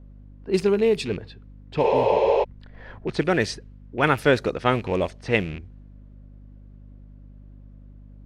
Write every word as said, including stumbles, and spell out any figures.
Is there an age limit? Top model? Well, to be honest, when I first got the phone call off Tim,